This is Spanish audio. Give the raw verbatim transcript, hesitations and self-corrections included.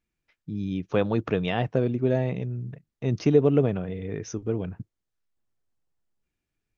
Y fue muy premiada esta película en, en Chile por lo menos, eh, es súper buena.